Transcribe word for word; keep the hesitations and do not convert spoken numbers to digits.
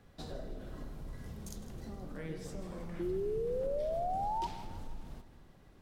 Praise the Lord.